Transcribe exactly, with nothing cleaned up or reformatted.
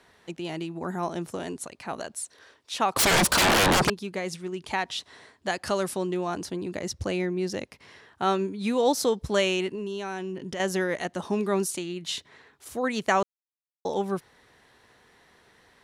like the Andy Warhol influence, like how that's chock full of color. I think you guys really catch that colorful nuance when you guys play your music. Um, you also played Neon Desert at the Homegrown stage, forty thousand over